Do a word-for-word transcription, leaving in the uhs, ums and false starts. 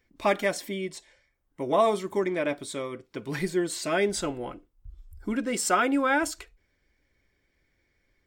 podcast feeds. But while I was recording that episode, the Blazers signed someone. Who did they sign, you ask?